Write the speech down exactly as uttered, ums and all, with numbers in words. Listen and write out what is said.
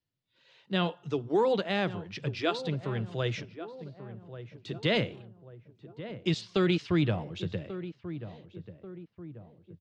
Now, the world average, adjusting for inflation, today is thirty-three dollars a day.